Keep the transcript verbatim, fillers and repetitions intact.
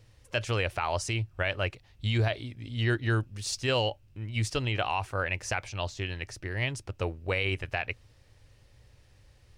that's really a fallacy, right? Like you ha- you're you're still you still need to offer an exceptional student experience, but the way that that